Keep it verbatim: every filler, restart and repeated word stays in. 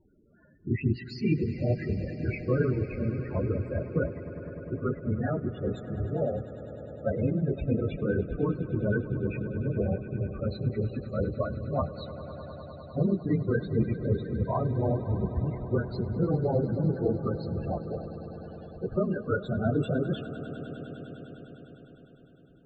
If you succeed in capturing it, your spreader will turn the color of that brick. The brick may now be placed on the wall. By aiming the tomato spreader towards the desired position on the wall and then pressing against the color button once. Only green bricks may be placed in the bottom wall, and the pink bricks in the middle wall, and then the gold bricks in the top wall. The permanent bricks on either side of the